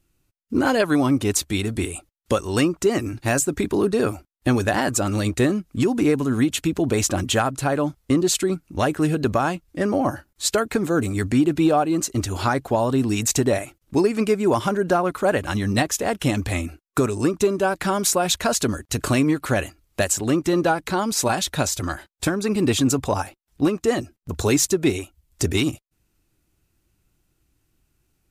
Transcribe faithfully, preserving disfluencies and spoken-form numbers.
Not everyone gets B two B, but LinkedIn has the people who do. And with ads on LinkedIn, you'll be able to reach people based on job title, industry, likelihood to buy, and more. Start converting your B two B audience into high-quality leads today. We'll even give you a one hundred dollars credit on your next ad campaign. Go to linkedin.com slash customer to claim your credit. That's linkedin.com slash customer. Terms and conditions apply. LinkedIn, the place to be, to be.